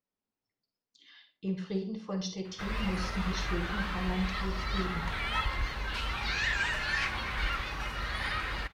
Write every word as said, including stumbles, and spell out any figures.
Im Frieden von Stettin mussten die Schweden Holland aufgeben.